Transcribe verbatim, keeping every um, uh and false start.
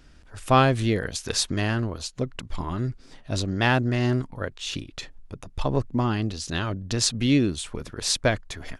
For five years this man was looked upon as a madman or a cheat, but the public mind is now disabused with respect to him.